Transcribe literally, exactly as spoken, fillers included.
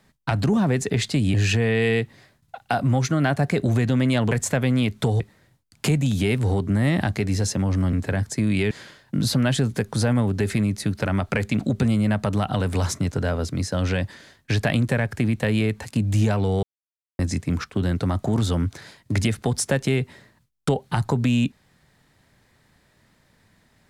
A druhá vec ešte je, že možno na také uvedomenie alebo predstavenie toho, kedy je vhodné a kedy zase možno interakciu je. Som našiel takú zaujímavú definíciu, ktorá ma predtým úplne nenapadla, ale vlastne to dáva zmysel, že, že tá interaktivita je taký dialóg medzi tým študentom a kurzom, kde v podstate to akoby